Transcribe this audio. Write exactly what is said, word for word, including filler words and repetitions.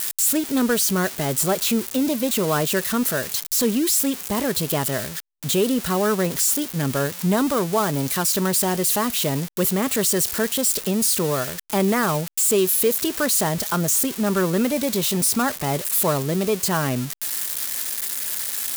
Sleep Number Smart Beds let you individualize your comfort, so you sleep better together. J D Power ranks Sleep Number number one in customer satisfaction with mattresses purchased in-store. And now, save fifty percent on the Sleep Number Limited Edition Smart Bed for a limited time.